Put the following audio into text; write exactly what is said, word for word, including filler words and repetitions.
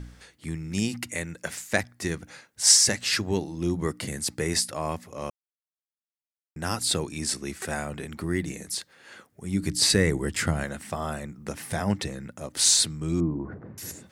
unique and effective sexual lubricants based off of not so easily found ingredients. Well, you could say we're trying to find the fountain of smooth